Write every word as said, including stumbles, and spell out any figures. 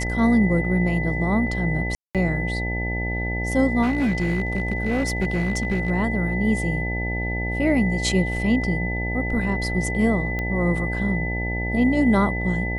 Collingwood remained a long time upstairs, so long indeed that the girls began to be rather uneasy, fearing that she had fainted, or perhaps was ill or overcome, they knew not what.